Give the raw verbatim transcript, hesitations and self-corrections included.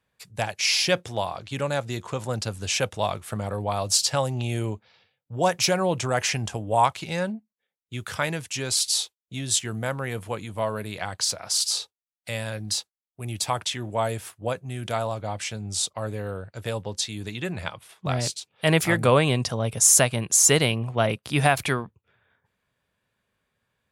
that ship log. You don't have the equivalent of the ship log from Outer Wilds telling you what general direction to walk in. You kind of just use your memory of what you've already accessed. And when you talk to your wife, what new dialogue options are there available to you that you didn't have last? Right. And if you're um, going into like a second sitting, like you have to